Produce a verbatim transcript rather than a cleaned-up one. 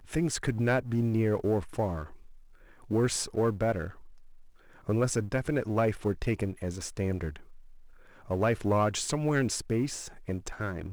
Things could not be near or far, worse or better, unless a definite life were taken as a standard, a life lodged somewhere in space and time.